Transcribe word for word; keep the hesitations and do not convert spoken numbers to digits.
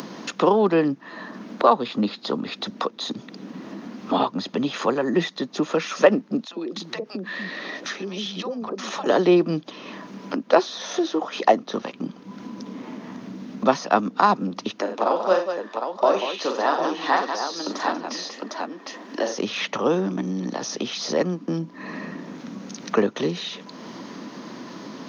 Sprudeln brauche ich nicht, um mich zu putzen. Morgens bin ich voller Lüste zu verschwenden, zu entdecken, fühle mich jung und voller Leben. Und das versuche ich einzuwecken. Was am Abend ich dann brauche, euch zu wärmen, Herz und Hand und Hand, lass ich strömen, lass ich senden, glücklich